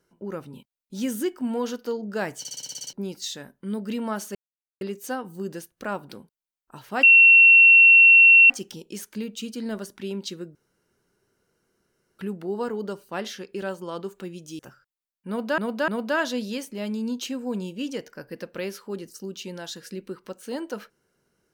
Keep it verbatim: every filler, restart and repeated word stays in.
уровне. Язык может лгать, Ницше, но гримаса лица выдаст правду. А фатики исключительно восприимчивы к любого рода фальши и разладу в поведениях. Но, да, но, да, но даже если они ничего не видят, как это происходит в случае наших слепых пациентов,